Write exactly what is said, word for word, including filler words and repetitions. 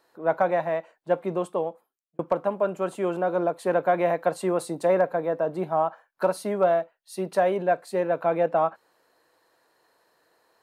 रखा गया है। जबकि दोस्तों जो प्रथम पंचवर्षीय योजना का लक्ष्य रखा गया है कृषि व सिंचाई रखा गया था। जी हाँ, कृषि व सिंचाई लक्ष्य रखा गया था।